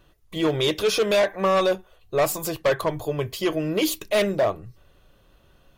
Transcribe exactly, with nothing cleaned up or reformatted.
Biometrische Merkmale lassen sich bei Kompromittierung nicht ändern.